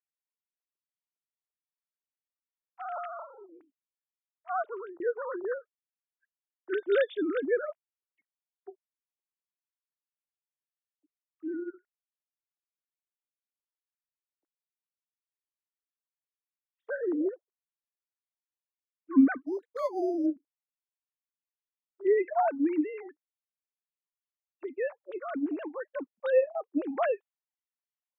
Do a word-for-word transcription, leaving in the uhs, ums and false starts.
Reflection वगैरह सही है। तो मैं पूछता हूँ, एक आदमी ने, ठीक है, एक आदमी ने व्हाट्सएप पे अपनी वाइफ